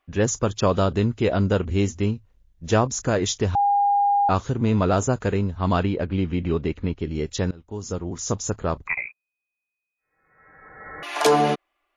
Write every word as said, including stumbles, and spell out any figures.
Dress पर चौदह दिन के अंदर भेज दें। जॉब्स का इश्तिहार आखिर में मलाजा करें। हमारी अगली वीडियो देखने के लिए चैनल को जरूर सब्सक्राइब करें।